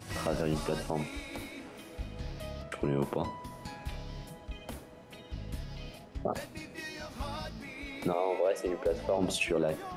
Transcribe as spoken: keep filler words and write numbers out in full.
à travers une plateforme. Je connais pas. Ah. Non, en vrai, c'est une plateforme sur la